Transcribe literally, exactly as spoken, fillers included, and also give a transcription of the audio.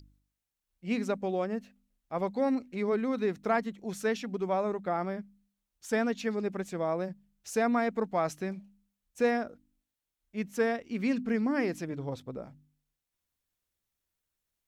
їх заполонять, Авакум і його люди втратять усе, що будували руками, все, над чим вони працювали, все має пропасти. Це, і, це, і він приймає це від Господа.